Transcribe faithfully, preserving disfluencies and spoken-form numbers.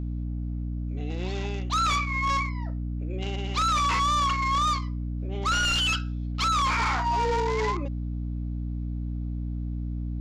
Meh. Meh. Meh.